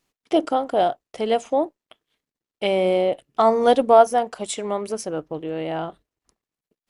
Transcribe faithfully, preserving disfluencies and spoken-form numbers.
Bir de kanka telefon eee, anları bazen kaçırmamıza sebep oluyor ya.